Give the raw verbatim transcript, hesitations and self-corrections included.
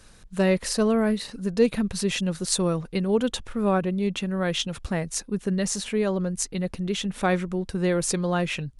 They accelerate the decomposition of the soil in order to provide a new generation of plants with the necessary elements in a condition favourable to their assimilation.